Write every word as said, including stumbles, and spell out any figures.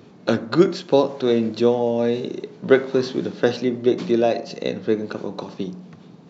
A good spot to enjoy breakfast with the freshly baked delights and fragrant cup of coffee.